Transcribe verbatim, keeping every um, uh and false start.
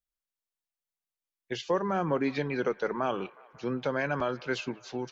Es forma amb origen hidrotermal, juntament amb altres sulfurs.